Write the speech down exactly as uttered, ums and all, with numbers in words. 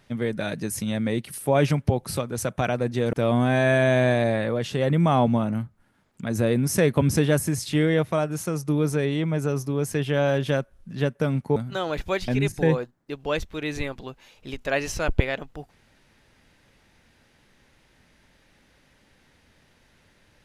É verdade, assim, é meio que foge um pouco só dessa parada de herói. Então é. Eu achei animal, mano. Mas aí não sei, como você já assistiu, eu ia falar dessas duas aí, mas as duas você já, já, já tancou. Não, mas pode Eu não crer, sei. pô. The Boys, por exemplo, ele traz essa pegada um pouco